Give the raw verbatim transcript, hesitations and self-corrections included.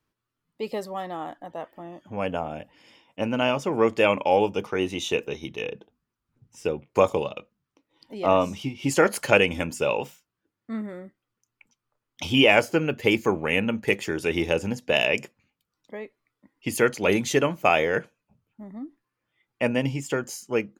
Because why not at that point? Why not? And then I also wrote down all of the crazy shit that he did. So buckle up. Yes. Um, he, he starts cutting himself. Mm-hmm. He asks them to pay for random pictures that he has in his bag. Right. He starts lighting shit on fire. Mm-hmm. And then he starts, like,